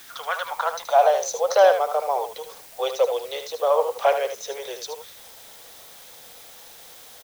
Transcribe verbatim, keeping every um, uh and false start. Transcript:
batho ba Democratic Alliance o tla ema ka maoto ho etsa bonnete ba hore phano ya ditshebeletso